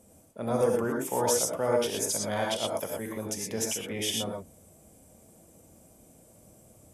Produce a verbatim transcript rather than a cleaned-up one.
Another brute force approach is to match up the frequency distribution of